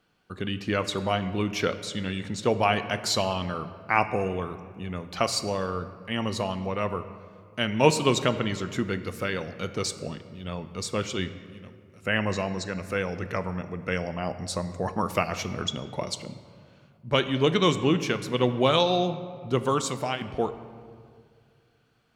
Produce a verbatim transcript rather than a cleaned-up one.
Market E T Fs are buying blue chips. You know, you can still buy Exxon or Apple or, you know, Tesla or Amazon, whatever. And most of those companies are too big to fail at this point, you know, especially, you know, if Amazon was going to fail, the government would bail them out in some form or fashion, there's no question. But you look at those blue chips, but a well-diversified port